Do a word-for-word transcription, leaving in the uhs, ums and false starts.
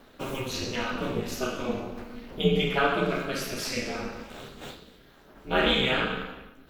consegnato, mi è stato indicato per questa sera. Maria